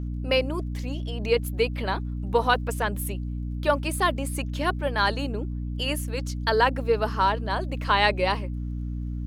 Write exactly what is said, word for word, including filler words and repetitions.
ਮੈਨੂੰ three idiots ਦੇਖਣਾ ਬਹੁਤ ਪਸੰਦ ਸੀ ਕਿਉਂਕਿ ਸਾਡੀ ਸਿੱਖਿਆ ਪ੍ਰਣਾਲੀ ਨੂੰ ਇਸ ਵਿੱਚ ਅਲੱਗ ਵਿਵਹਾਰ ਨਾਲ ਦਿਖਾਇਆ ਗਿਆ ਹੈ।